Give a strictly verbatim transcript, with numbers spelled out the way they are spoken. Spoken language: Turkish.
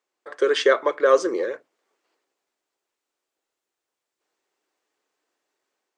Aktarı şey yapmak lazım ya.